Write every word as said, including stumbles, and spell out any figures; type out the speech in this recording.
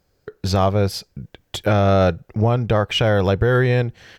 Zavas, uh, one Darkshire Librarian,